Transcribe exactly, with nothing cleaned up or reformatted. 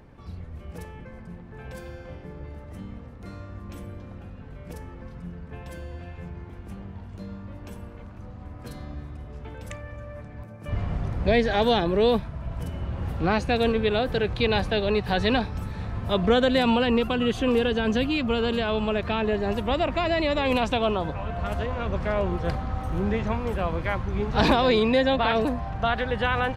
Guys अब हाम्रो नास्ता गर्ने बेला हो, तर के नास्ता गर्ने थाहा छैन। अब ब्रदरले अब मलाई नेपाली रेस्टुरेन्ट लिएर जान्छ कि ब्रदरले अब मलाई कहाँ लिएर जान्छ? ब्रदर कहाँ जाने हो त हामी नास्ता गर्न? अब थाहा छैन अब कहाँ हुन्छ, हिँड्दैछौँ नि त, अब कहाँ पुगिन्छ? अब हिँड्दैछौँ, बाटोले जहाँ लान्छ